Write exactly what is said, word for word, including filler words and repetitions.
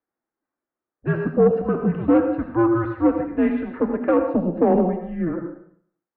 This ultimately led to Berger's resignation from the council the following year.